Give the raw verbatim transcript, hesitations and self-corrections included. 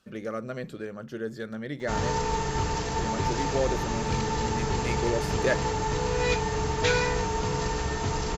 replica l'andamento delle maggiori aziende americane, le maggiori quote sono nei, nei, nei colossi tech.